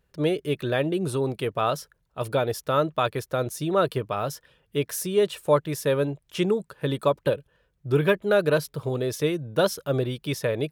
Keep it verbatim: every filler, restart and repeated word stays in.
में एक landing zone के पास, अफ़गानिस्तान पाकिस्तान सीमा के पास, एक CH forty seven Chinook helicopter दुर्घटनाग्रस्त होने से दस अमेरिकी सैनिक